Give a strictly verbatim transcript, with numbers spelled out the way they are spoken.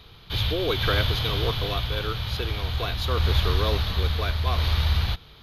The spoolway trap is going to work a lot better sitting on a flat surface or a relatively flat bottom.